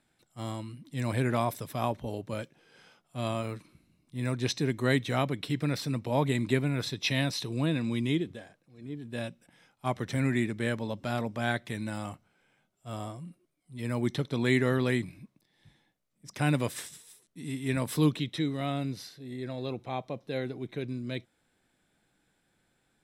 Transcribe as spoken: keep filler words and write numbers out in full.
um, you know, hit it off the foul pole. But, uh, you know, just did a great job of keeping us in the ball game, giving us a chance to win, and we needed that. We needed that opportunity to be able to battle back. And, uh, um, you know, we took the lead early. It's kind of a, f- you know, fluky two runs, you know, a little pop-up there that we couldn't make.